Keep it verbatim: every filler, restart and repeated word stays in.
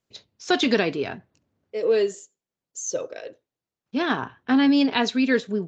Such a good idea. It was so good. Yeah. And I mean, as readers, we